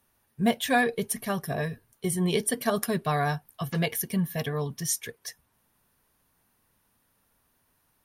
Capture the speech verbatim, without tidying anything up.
Metro Iztacalco is in the Iztacalco borough of the Mexican Federal District.